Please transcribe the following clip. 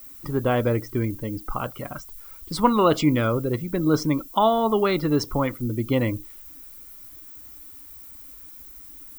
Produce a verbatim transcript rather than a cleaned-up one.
to the Diabetics Doing Things podcast. Just wanted to let you know that if you've been listening all the way to this point from the beginning,